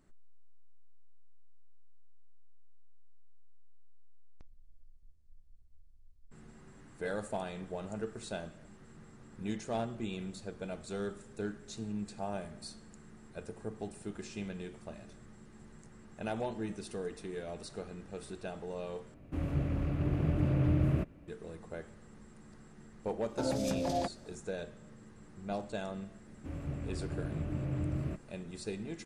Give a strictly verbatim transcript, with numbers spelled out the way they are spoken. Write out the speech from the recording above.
Verifying one hundred percent. Neutron beams have been observed thirteen times at the crippled Fukushima nuke plant. And I won't read the story to you, I'll just go ahead and post it down below. Read it really quick. But what this means is that meltdown is occurring. And you say neutron